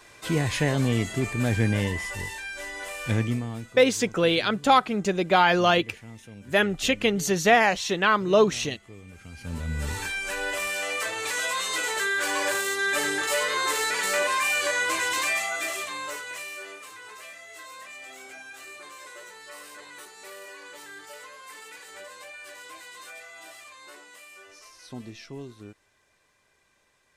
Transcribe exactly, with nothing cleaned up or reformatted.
qui a cerné toute ma jeunesse. Basically, I'm talking to the guy like, them chickens is ash and I'm lotion. Sont des choses